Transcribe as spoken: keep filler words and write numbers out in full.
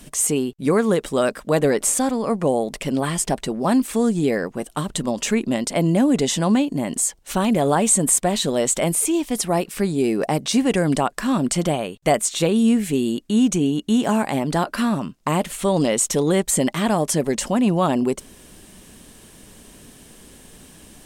See, your lip look, whether it's subtle or bold, can last up to one full year with optimal treatment and no additional maintenance. Find a licensed specialist and see if it's right for you at Juvederm dot com today. That's J U V E D E R M dot com. Add fullness to lips in adults over twenty-one with